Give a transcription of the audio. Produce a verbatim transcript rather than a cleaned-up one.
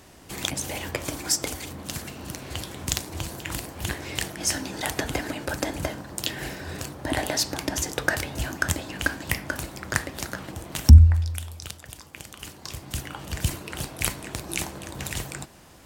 Espero que te guste. Es un hidratante muy potente para las puntas de tu cabello, cabello, cabello, cabello, cabello, cabello.